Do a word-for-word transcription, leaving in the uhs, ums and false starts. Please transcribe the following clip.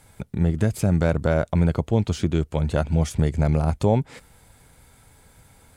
még decemberben, aminek a pontos időpontját most még nem látom,